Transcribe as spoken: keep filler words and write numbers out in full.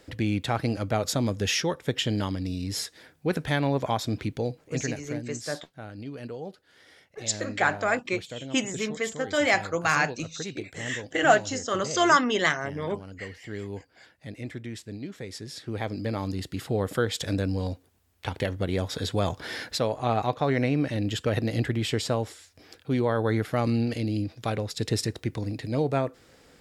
to be talking about some of the short fiction nominees with a panel of awesome people, internet friends, uh, new and old. Ho cercato anche i disinfestatori acrobatici, però ci sono solo a Milano. I want to go through and introduce the new faces who haven't been on these before first, and then we'll talk to everybody else as well. So uh, I'll call your name and just go ahead and introduce yourself, who you are, where you're from, any vital statistics people need to know about.